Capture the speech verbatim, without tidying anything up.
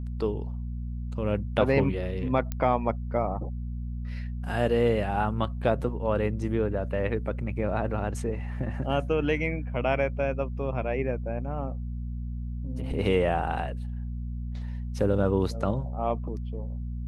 तो थोड़ा टफ अरे हो गया है ये। मक्का मक्का। अरे यार मक्का तो ऑरेंज भी हो जाता है फिर पकने के बाद बाहर से। हाँ तो लेकिन खड़ा रहता है तब तो हरा ही रहता है ना। हम्म, ये यार, चलो मैं पूछता चलो हूँ। आप पूछो।